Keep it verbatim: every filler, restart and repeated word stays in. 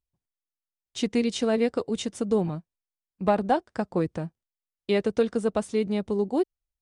Четыре человека учатся дома. Бардак какой-то. И это только за последнее полугодие.